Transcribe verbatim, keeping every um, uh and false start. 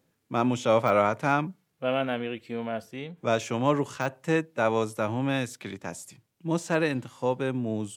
من مشتاق فراحتم و من امیر کیومرثی و شما رو خط دوازدهم اسکریت هستیم. ما سر انتخاب موضوع